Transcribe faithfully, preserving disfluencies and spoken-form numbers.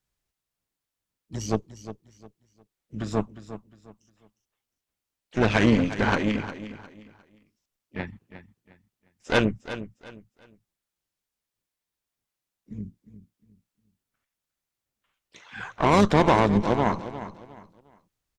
بالظبط بالظبط ده حقيقي ده حقيقي يعني اسألني اسألني مم. اه طبعا طبعا